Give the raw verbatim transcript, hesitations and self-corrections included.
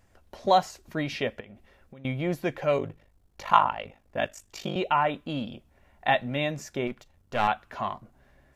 plus free shipping when you use the code T I E, that's T I E, at manscaped dot com.